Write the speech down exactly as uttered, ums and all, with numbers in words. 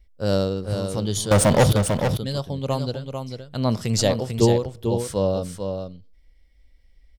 Uh, uh, van, dus, uh, van ochtend, van ochtend middag onder andere. onder andere. En dan ging zij of door of, of, uh, of uh,